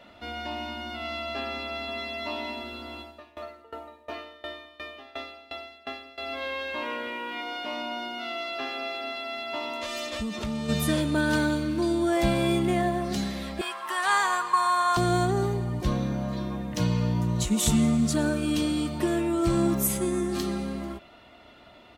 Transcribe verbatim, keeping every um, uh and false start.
我不再盲目为了一个梦，去寻找一个如此